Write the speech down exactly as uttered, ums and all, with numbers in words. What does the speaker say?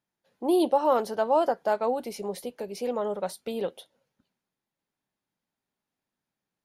Nii paha on seda vaadata, aga uudishimust ikkagi silmanurgast piilud.